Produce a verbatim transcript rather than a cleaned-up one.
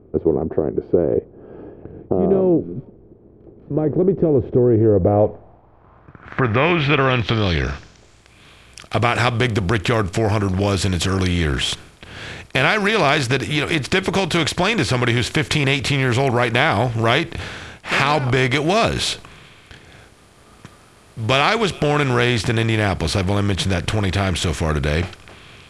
That's what I'm trying to say. You um, know, Mike, let me tell a story here about, for those that are unfamiliar, about how big the Brickyard four hundred was in its early years. And I realized that, you know, it's difficult to explain to somebody who's fifteen, eighteen years old right now, right, how yeah. big it was. But I was born and raised in Indianapolis. I've only mentioned that twenty times so far today.